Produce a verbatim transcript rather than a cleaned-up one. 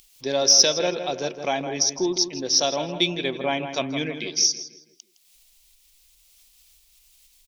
There are several other primary schools in the surrounding riverine communities.